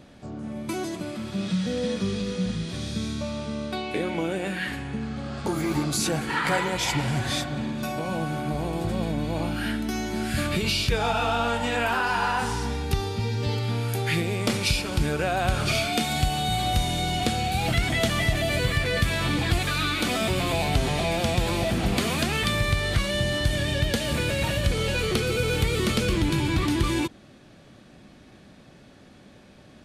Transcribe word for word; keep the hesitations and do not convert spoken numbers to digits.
И мы увидимся, конечно, еще не раз, еще не раз.